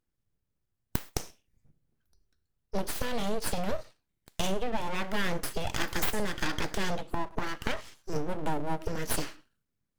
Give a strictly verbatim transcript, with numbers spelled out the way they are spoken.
Ekifaananyi kino enjuba eraga nti akasana kaakatandika okwaka mu budde obw'okumakya.